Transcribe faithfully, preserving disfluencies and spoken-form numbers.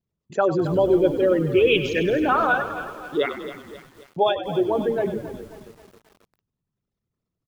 He tells his mother that they're engaged, and they're not. Yeah. But the one thing I do,